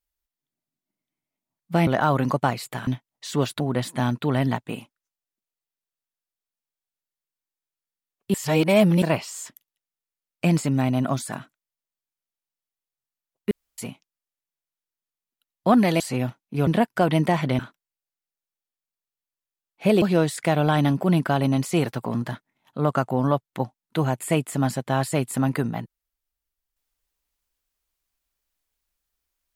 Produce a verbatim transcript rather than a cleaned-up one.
Vain aurinko paistaa, suostu uudestaan tulen läpi. Isaidemni res. Ensimmäinen osa. Yksi. Onnellesio, jon rakkauden tähden. Heli Pohjois-Carolinan kuninkaallinen siirtokunta, lokakuun loppu, tuhatseitsemänsataaseitsemänkymmentä.